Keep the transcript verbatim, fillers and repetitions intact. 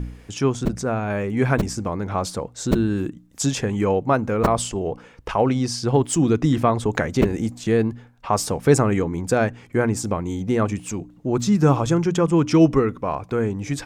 就是在约翰尼斯堡那个 hostel， 是之前由曼德拉所逃离时候住的地方所改建的一间 hostel， 非常的有名，在约翰尼斯堡你一定要去住。我记得好像就叫做 Joburg 吧，对，你去查